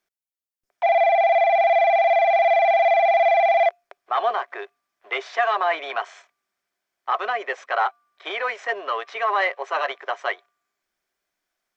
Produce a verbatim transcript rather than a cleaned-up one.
まもなく列車が参ります。危ないですから黄色い線の内側へお下がりください。